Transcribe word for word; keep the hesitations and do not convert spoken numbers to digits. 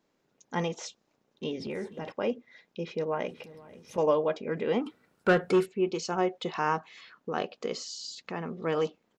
and it's easier that way if you like follow what you're doing. But if you decide to have like this kind of really